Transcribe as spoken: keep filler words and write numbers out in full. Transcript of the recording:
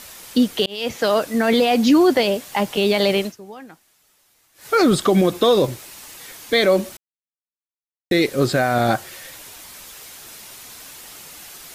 y que eso no le ayude a que ella le den su bono. Pues como todo. Pero, sí, o sea,